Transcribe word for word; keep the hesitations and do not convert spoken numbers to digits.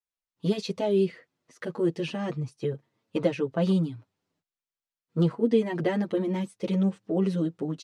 Я читаю их с какой-то жадностью и даже упоением. Не худо иногда напоминать старину в пользу и путь